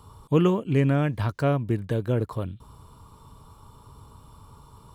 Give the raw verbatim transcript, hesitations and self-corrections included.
ᱚᱞᱚᱜ ᱞᱮᱱᱟ ᱰᱷᱟᱠᱟ ᱵᱤᱨᱫᱟᱹᱜᱟᱲ ᱠᱷᱚᱱ᱾